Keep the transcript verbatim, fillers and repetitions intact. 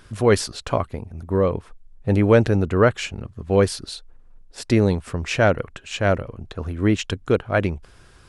voices talking in the grove, and he went in the direction of the voices, stealing from shadow to shadow until he reached a good hiding place.